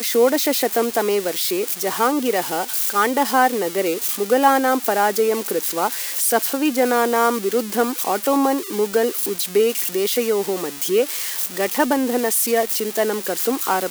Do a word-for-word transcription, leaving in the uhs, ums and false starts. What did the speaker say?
षोडशशतं तमे वर्षे जहाङ्गीरः काण्डहार् नगरे मुगलानां पराजयं कृत्वा सफविजनानां विरुद्धं ओटोमन् मुगल् उज्बेक् देशयोः मध्ये गठबन्धनस्य चिन्तनं कर्तुम् आरब्धवान्।